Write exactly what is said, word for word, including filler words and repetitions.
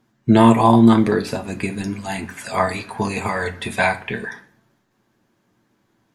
Not all numbers of a given length are equally hard to factor.